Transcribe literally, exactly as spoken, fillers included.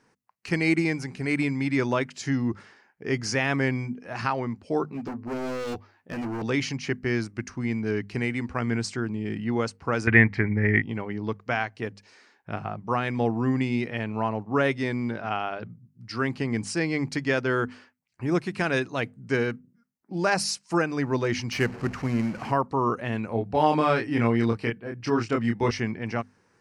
Canadians and Canadian media like to examine how important the role and the relationship is between the Canadian Prime Minister and the U S President. And they, you know, you look back at uh, Brian Mulroney and Ronald Reagan uh, drinking and singing together. You look at kind of like the less friendly relationship between Harper and Obama. You know, you look at George W. Bush and, and John